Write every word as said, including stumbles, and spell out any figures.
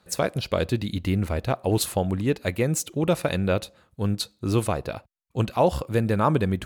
der zweiten Spalte die Ideen weiter ausformuliert, ergänzt oder verändert und so weiter. Und auch wenn der Name der Methode